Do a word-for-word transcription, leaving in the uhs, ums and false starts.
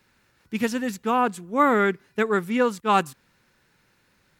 Because it is God's word that reveals God's